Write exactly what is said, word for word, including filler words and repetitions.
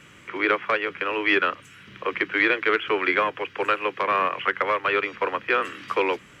que hubiera fallo, que no lo hubiera, o que tuvieran que verse obligados a posponerlo para recabar mayor información, con lo